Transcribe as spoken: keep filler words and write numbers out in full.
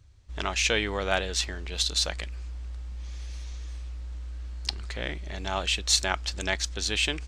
And I'll show you where that is here in just a second. Okay, and now it should snap to the next position.